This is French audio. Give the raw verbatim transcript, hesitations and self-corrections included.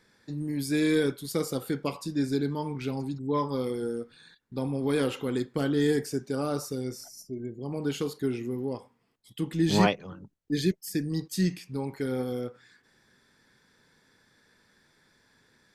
musée, tout ça, ça fait partie des éléments que j'ai envie de voir euh, dans mon voyage, quoi. Les palais, et cetera. C'est c'est vraiment des choses que je veux voir. Surtout que l'Égypte, Ouais, ouais. l'Égypte, c'est mythique, donc euh,